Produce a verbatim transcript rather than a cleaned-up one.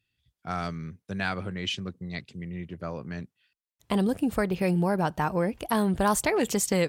um, the Navajo Nation looking at community development. And I'm looking forward to hearing more about that work. Um, but I'll start with just a